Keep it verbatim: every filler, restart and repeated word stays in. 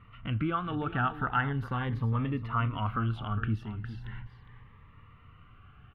And be on the lookout for Ironside's limited time offers on P Cs.